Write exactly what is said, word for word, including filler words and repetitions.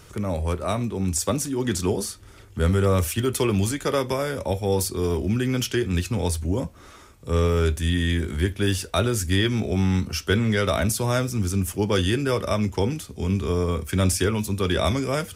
Genau, heute Abend um zwanzig Uhr geht's los. Wir haben wieder viele tolle Musiker dabei, auch aus äh, umliegenden Städten, nicht nur aus Buhr, äh, die wirklich alles geben, um Spendengelder einzuheimsen. Wir sind froh über jeden, der heute Abend kommt und äh, finanziell uns unter die Arme greift.